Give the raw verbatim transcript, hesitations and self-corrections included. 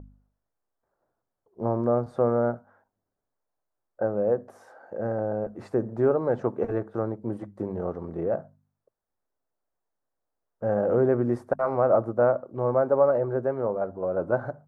Ondan sonra evet, eee, işte diyorum ya çok elektronik müzik dinliyorum diye. Eee, öyle bir listem var. Adı da normalde bana Emre demiyorlar bu arada.